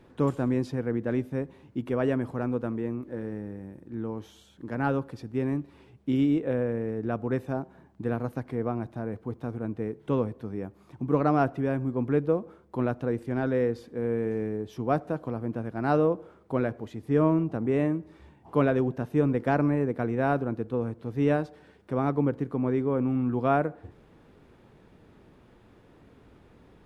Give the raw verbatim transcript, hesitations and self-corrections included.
también se revitalice y que vaya mejorando también eh, los ganados que se tienen y eh, la pureza de las razas que van a estar expuestas durante todos estos días. Un programa de actividades muy completo, con las tradicionales eh, subastas, con las ventas de ganado, con la exposición también, con la degustación de carne de calidad durante todos estos días, que van a convertir, como digo, en un lugar